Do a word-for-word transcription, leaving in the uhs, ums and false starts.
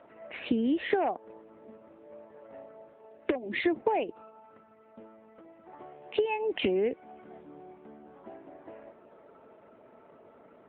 骑射、董事会、兼职。